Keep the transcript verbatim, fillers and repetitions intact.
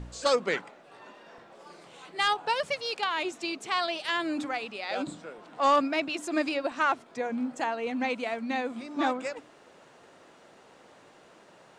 So big. Now, both of you guys do telly and radio. That's true. Or maybe some of you have done telly and radio. No, no.